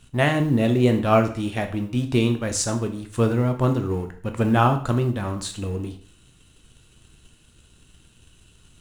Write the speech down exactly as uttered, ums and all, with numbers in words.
Nan, Nellie, and Dorothy had been detained by somebody further up on the road, but were now coming down slowly.